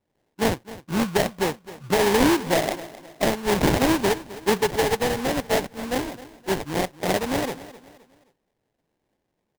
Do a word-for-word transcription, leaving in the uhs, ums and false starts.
Now, you've got to believe that and receive it if it's ever going to manifest in that. It's not automatic.